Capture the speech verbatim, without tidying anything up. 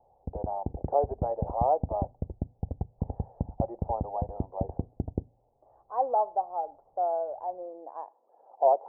But um, COVID made it hard, but I did find a way to embrace them. I love the hug, so, I mean... I... Oh, it's